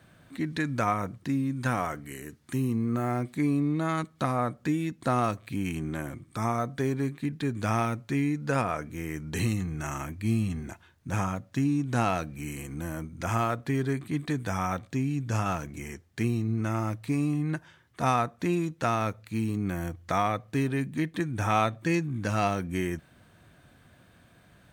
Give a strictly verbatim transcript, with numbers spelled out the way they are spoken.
Kite dati dhage tina kina tati takina tatere kite dati dhage dhena gina dhati dhagina dhatere kite dati dhage tina kina tati takina tatere kite dhati dhage